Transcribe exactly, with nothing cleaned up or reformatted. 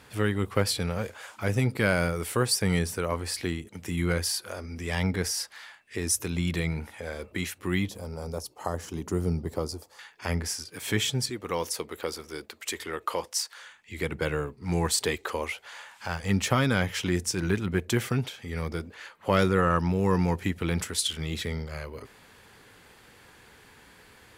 Very good question. I, I think uh, the first thing is that obviously the U S, um, the Angus is the leading uh, beef breed, and, and that's partially driven because of Angus's efficiency, but also because of the, the particular cuts. You get a better, more steak cut. Uh, in China, actually, it's a little bit different. You know, that while there are more and more people interested in eating uh,